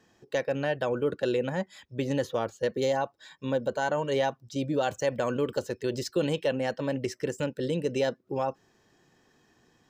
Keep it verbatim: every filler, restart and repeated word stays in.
क्या करना है, डाउनलोड कर लेना है बिजनेस व्हाट्सएप। ये आप मैं बता रहा हूँ, ये आप जीबी व्हाट्सएप डाउनलोड कर सकते हो। जिसको नहीं करने आता मैंने डिस्क्रिप्शन पे लिंक दिया, वहाँ